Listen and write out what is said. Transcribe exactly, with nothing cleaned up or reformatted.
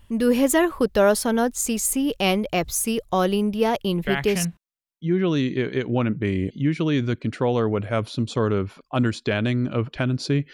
দুহেজাৰ সোতৰ চনত চি চি and F C all India invitation Usually it, it wouldn't be. Usually the controller would have some sort of understanding of tenancy.